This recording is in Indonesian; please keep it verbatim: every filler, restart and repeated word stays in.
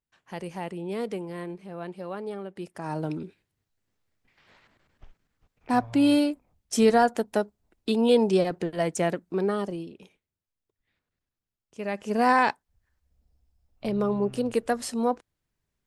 hari-harinya dengan hewan-hewan yang lebih kalem. Oh, Tapi Gerald tetap ingin dia belajar menari. Kira-kira emang mungkin hmm, kita semua